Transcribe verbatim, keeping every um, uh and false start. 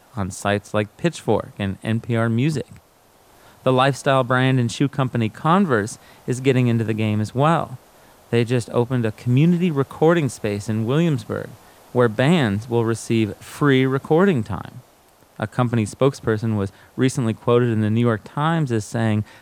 on sites like Pitchfork and N P R Music. The lifestyle brand and shoe company Converse is getting into the game as well. They just opened a community recording space in Williamsburg where bands will receive free recording time. A company spokesperson was recently quoted in the New York Times as saying